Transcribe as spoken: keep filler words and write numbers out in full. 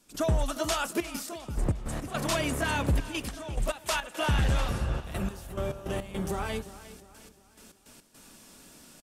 Control of the lost beast. He's locked away inside with the key control. Fight, fight, fly it up. And this world ain't right.